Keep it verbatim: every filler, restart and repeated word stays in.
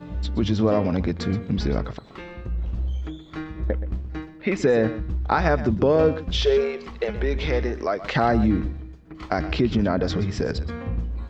which is what I want to get to. Let me see if I can find it. He said, I have the bug, shaved, and big-headed like Caillou. I kid you not, that's what he says.